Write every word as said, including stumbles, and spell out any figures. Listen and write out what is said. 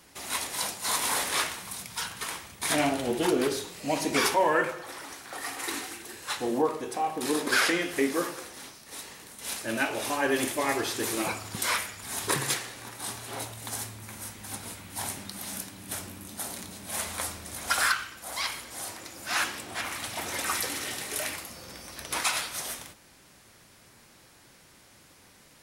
Now what we'll do is, once it gets hard, we'll work the top with a little bit of sandpaper, and that will hide any fibers sticking out.